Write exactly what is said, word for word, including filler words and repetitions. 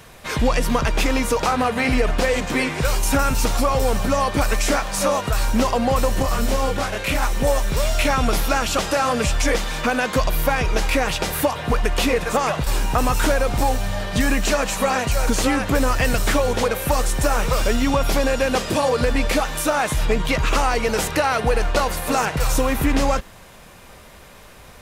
What is my Achilles, or am I really a baby? Time to grow and blow up at the trap top. Not a model, but I know about the catwalk. Cameras flash up down the strip, and I gotta thank the cash. Fuck with the kid, huh? Am I credible? You the judge, right? Cause you've been out in the cold where the fox die, and you were thinner than a pole. Let me cut ties and get high in the sky where the doves fly. So if you knew I